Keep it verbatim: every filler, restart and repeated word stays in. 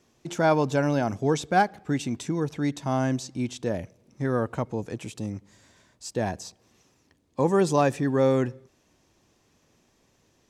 He traveled generally on horseback, preaching two or three times each day. Here are a couple of interesting stats. Over his life, he rode